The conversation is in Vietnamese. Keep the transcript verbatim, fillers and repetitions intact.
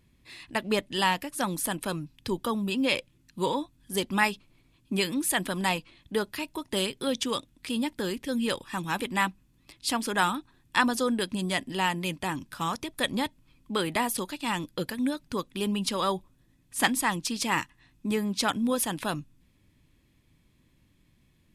đặc biệt là các dòng sản phẩm thủ công mỹ nghệ, gỗ, dệt may. Những sản phẩm này được khách quốc tế ưa chuộng khi nhắc tới thương hiệu hàng hóa Việt Nam. Trong số đó, Amazon được nhìn nhận là nền tảng khó tiếp cận nhất bởi đa số khách hàng ở các nước thuộc Liên minh châu Âu, sẵn sàng chi trả nhưng chọn mua sản phẩm